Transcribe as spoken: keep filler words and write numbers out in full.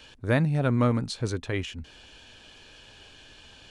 Then he had a moment's hesitation.